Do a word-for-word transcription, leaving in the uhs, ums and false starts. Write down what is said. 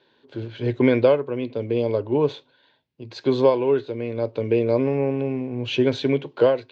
Recomendaram para mim também Alagoas. E diz que os valores também lá também lá não, não, não chegam a ser muito caros.